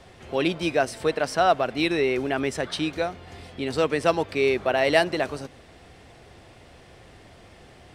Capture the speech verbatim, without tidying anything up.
políticas fue trazada a partir de una mesa chica y nosotros pensamos que para adelante las cosas